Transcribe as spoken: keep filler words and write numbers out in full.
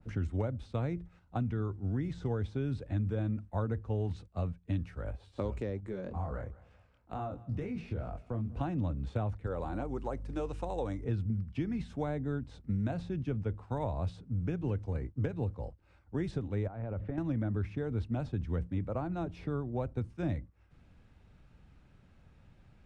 Hampshire's website under resources and then articles of interest. Okay, good. All right. Uh, Daisha from Pineland, South Carolina, would like to know the following. Is Jimmy Swaggart's message of the cross biblically biblical? Recently, I had a family member share this message with me, but I'm not sure what to think.